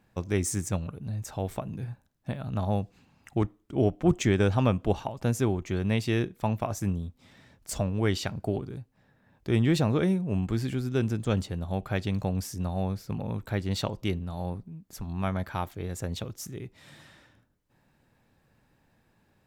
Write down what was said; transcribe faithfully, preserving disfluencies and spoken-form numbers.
类似这种人超烦的。哎呀、啊，然后我我不觉得他们不好，但是我觉得那些方法是你从未想过的。对，你就想说，哎、欸，我们不是就是认真赚钱，然后开间公司，然后什么开间小店，然后什么卖卖咖啡啊、三小之类的。